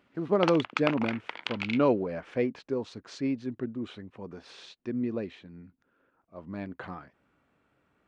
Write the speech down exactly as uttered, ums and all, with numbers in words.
He was one of those gentlemen from nowhere fate still succeeds in producing for the stimulation of mankind.